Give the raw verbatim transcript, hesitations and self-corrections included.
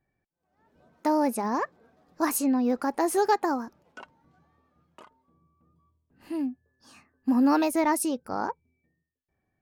どうじゃわしの浴衣姿は。ふん、物珍しいか？